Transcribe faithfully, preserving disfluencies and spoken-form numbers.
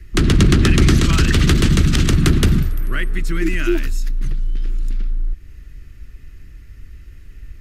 Enemy spotted. Right between the eyes.